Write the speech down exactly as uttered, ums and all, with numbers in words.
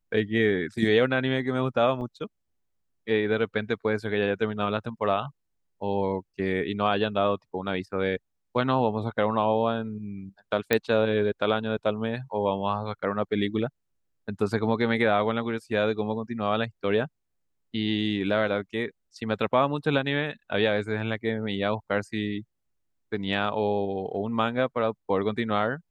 de que si veía un anime que me gustaba mucho, que de repente puede ser que ya haya terminado la temporada, o que, y no hayan dado tipo un aviso de, bueno, vamos a sacar una O V A en tal fecha de, de tal año, de tal mes, o vamos a sacar una película. Entonces como que me quedaba con la curiosidad de cómo continuaba la historia. Y la verdad que si me atrapaba mucho el anime, había veces en la que me iba a buscar si tenía o, o un manga para poder continuar,